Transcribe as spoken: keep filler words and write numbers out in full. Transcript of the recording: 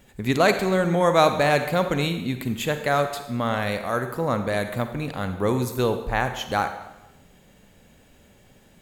If you'd like to learn more about Bad Company, you can check out my article on Bad Company on roseville patch dot com.